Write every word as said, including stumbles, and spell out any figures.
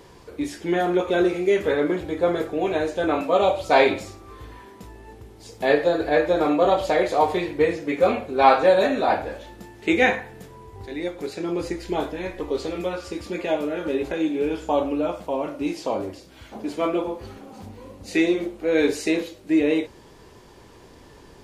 इसमें हम लोग क्या लिखेंगे, pyramids become a cone as the number of sides as the age the number of sides of its base become larger and larger. ठीक है, चलिए अब क्वेश्चन नंबर सिक्स में आते हैं। तो क्वेश्चन नंबर सिक्स में क्या हो रहा है, verify universal formula for these solids. तो इसमें हम लोग को सेम शेप्स दिया है,